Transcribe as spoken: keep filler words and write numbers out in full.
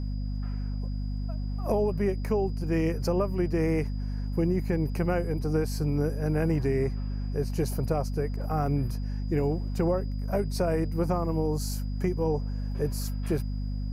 albeit cold today, it's a lovely day. When you can come out into this in, the, in any day, it's just fantastic. And you know, to work outside with animals, people, it's just